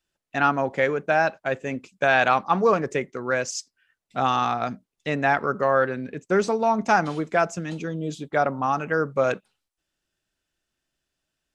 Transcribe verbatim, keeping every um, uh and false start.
and I'm okay with that. I think that I'm, I'm willing to take the risk uh, in that regard. And it's, there's a long time, and we've got some injury news we've got to monitor, but